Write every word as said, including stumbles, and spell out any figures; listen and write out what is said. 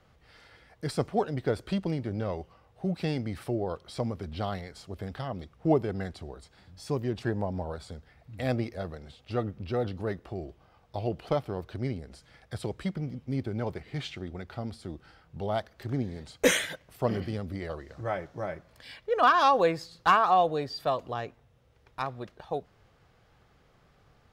It's important because people need to know who came before some of the giants within comedy. Who are their mentors? Sylvia Tremont Morrison, Andy Evans, Judge, Judge Greg Poole, a whole plethora of comedians. And so people need to know the history when it comes to black comedians from the D M V area. Right, right. You know, I always, I always felt like I would hope